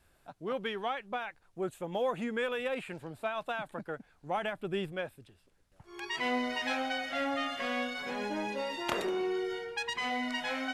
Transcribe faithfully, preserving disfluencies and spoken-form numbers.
We'll be right back with some more humiliation from South Africa right after these messages.